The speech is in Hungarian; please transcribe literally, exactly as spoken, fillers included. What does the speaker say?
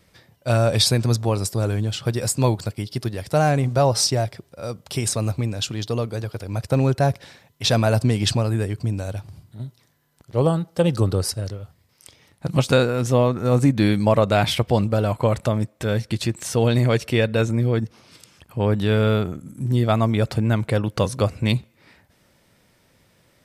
Uh, és szerintem ez borzasztó előnyös, hogy ezt maguknak így ki tudják találni, beosztják, uh, kész vannak minden sulis dologgal, gyakorlatilag megtanulták, és emellett mégis marad idejük mindenre. Roland, te mit gondolsz erről? Hát most ez a, az idő maradásra pont bele akartam itt egy kicsit szólni, vagy kérdezni, hogy, hogy uh, nyilván amiatt, hogy nem kell utazgatni,